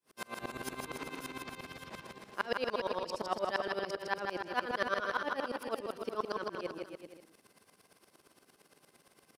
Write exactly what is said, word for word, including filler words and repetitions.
Abrimos ahora nuestra ventana a la información ambiental.